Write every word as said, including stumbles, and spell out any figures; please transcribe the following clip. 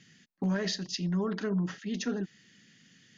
Può esserci inoltre un ufficio del